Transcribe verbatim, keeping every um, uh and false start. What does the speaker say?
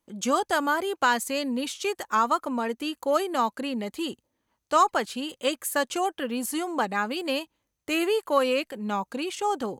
જો તમારી પાસે નિશ્ચિત આવક મળતી કોઈ નોકરી નથી, તો પછી એક સચોટ રિઝ્યુમ બનાવીને તેવી કોઈ એક નોકરી શોધો.